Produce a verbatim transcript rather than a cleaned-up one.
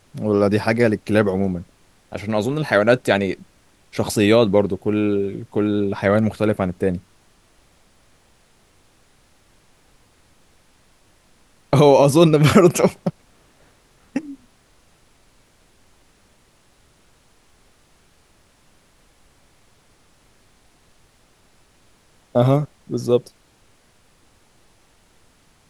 ولا دي حاجة للكلاب عموما؟ عشان اظن الحيوانات يعني شخصيات برضو، كل كل حيوان مختلف عن التاني. هو اظن برضو. اها بالظبط.